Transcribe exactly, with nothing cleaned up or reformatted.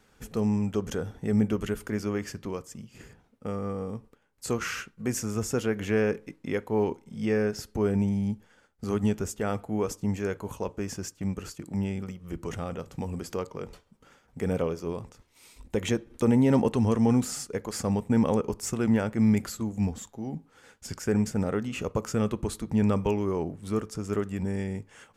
v tom dobře, je mi dobře v krizových situacích. Uh, což by se zase řekl, že jako je spojený z hodně tesťáků a s tím, že jako chlapi se s tím prostě umějí líp vypořádat. Mohl bys to takhle generalizovat. Takže to není jenom o tom hormonu jako samotným, ale o celém nějakém mixu v mozku, se kterým se narodíš a pak se na to postupně nabalujou vzorce z rodiny,